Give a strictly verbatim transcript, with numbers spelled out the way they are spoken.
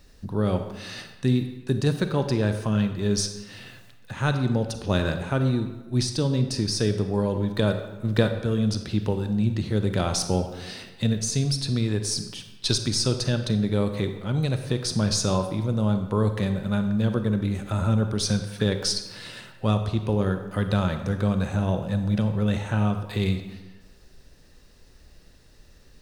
grow. The the difficulty I find is, how do you multiply that? How do you, we still need to save the world. We've got we've got billions of people that need to hear the gospel. And it seems to me that it's just be so tempting to go, okay, I'm going to fix myself even though I'm broken, and I'm never going to be one hundred percent fixed while people are, are dying. They're going to hell, and we don't really have a